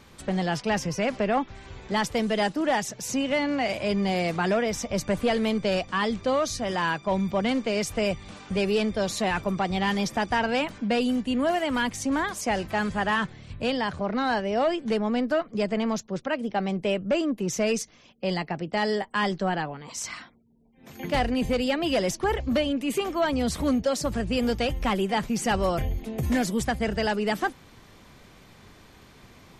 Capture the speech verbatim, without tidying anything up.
Suspenden las clases, ¿eh? Pero las temperaturas siguen en eh, valores especialmente altos. La componente este de vientos se acompañarán esta tarde. veintinueve de máxima se alcanzará en la jornada de hoy. De momento ya tenemos pues prácticamente veintiséis en la capital alto aragonesa. Carnicería Miguel Escuer, veinticinco años juntos ofreciéndote calidad y sabor. Nos gusta hacerte la vida fácil.